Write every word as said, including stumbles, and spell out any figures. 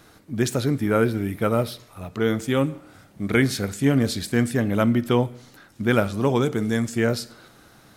de estas entidades dedicadas a la prevención, reinserción y asistencia en el ámbito de las drogodependencias